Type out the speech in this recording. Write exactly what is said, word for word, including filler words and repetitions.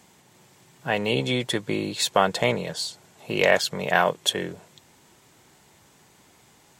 I need you to be spontaneous. He asked me out to